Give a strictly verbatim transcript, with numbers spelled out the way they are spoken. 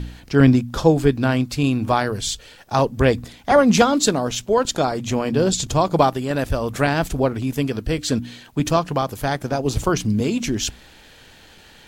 during the COVID nineteen virus outbreak. Aaron Johnson, our sports guy, joined us to talk about the N F L draft. What did he think of the picks? And we talked about the fact that that was the first major